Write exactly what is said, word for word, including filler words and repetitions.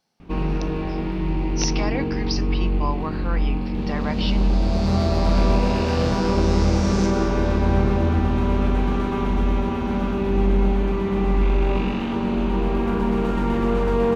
Scattered groups of people were hurrying from direction